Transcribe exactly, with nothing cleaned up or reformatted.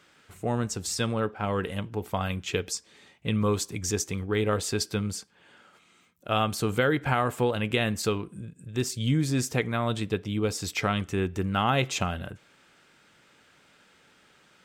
performance of similar powered amplifying chips in most existing radar systems. Um, so very powerful. And again, so this uses technology that the U S is trying to deny China.